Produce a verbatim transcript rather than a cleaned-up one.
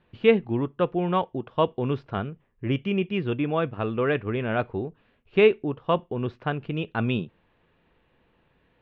বিশেষ গুৰুত্বপূৰ্ণ উৎসৱ অনুষ্ঠান ৰীতি-নীতি যদি মই ভালদৰে ধৰি নাৰাখোঁ সেই উৎসৱ অনুষ্ঠানখিনি আমি